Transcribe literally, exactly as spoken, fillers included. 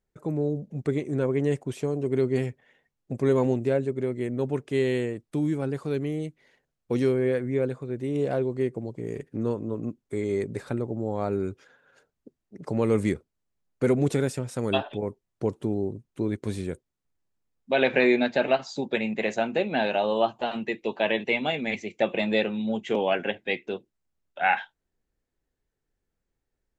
como un, un peque- una pequeña discusión, yo creo que es un problema mundial, yo creo que no porque tú vivas lejos de mí o yo vi- viva lejos de ti, algo que como que no, no no, eh, dejarlo como al, como al olvido. Pero muchas gracias, Samuel, Vale, por, por tu, tu disposición. vale, Freddy, una charla súper interesante. Me agradó bastante tocar el tema y me hiciste aprender mucho al respecto. Ah.